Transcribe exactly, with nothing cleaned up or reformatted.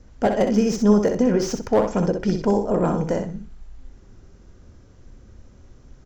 but at least know that there is support from the people around them.